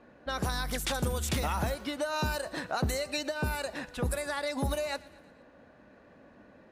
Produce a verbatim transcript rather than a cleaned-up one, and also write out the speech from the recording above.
ना खाया किसका नोच के है किधर देख इधर छोकरे सारे घूम रहे